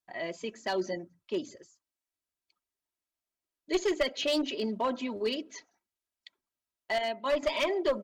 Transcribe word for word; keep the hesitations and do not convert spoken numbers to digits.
uh, six thousand cases. This is a change in body weight. Uh, by the end of